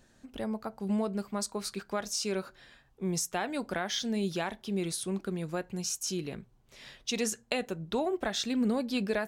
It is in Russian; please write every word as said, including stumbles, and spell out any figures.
прямо как в модных московских квартирах, местами украшенные яркими рисунками в этно-стиле. Через этот дом прошли многие городские